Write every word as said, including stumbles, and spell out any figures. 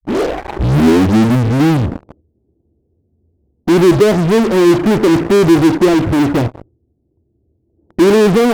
Et les bergers ont été comme ceux d'Ézéchiel trente-quatre. Et les gens